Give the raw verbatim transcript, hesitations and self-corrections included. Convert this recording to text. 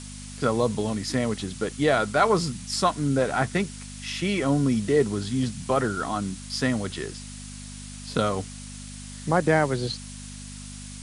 because I love bologna sandwiches. But yeah, that was something that I think she only did, was use butter on sandwiches. So my dad was just